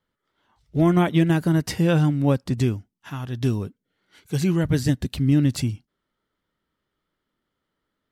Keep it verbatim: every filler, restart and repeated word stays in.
Warnock, you're not going to tell him what to do, how to do it, because he represents the community.